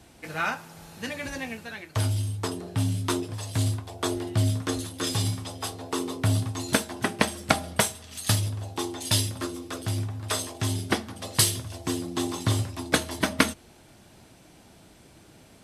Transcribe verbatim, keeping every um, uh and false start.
ഇതിനെ കിട്ടുന്ന തന്നെ കിട്ടുന്ന കിട്ടുന്ന